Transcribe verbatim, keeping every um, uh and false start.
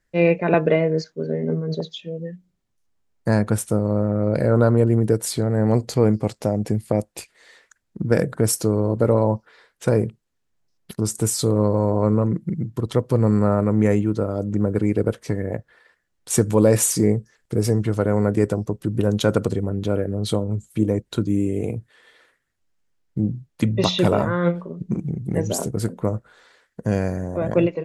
È calabrese, scusami, non mangio acciughe. Eh, questa è una mia limitazione molto importante, infatti. Beh, questo però, sai, lo stesso non- purtroppo non, non mi aiuta a dimagrire perché se volessi, per esempio, fare una dieta un po' più bilanciata, potrei mangiare, non so, un filetto di, di Pesce baccalà, bianco, mm, queste cose esatto. qua. Vabbè, Eh, quelli te